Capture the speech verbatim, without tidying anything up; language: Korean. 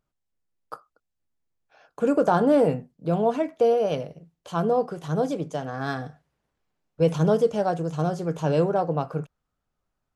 그리고 나는 영어 할 때 단어, 그 단어집 있잖아. 왜 단어집 해가지고 단어집을 다 외우라고 막 그렇게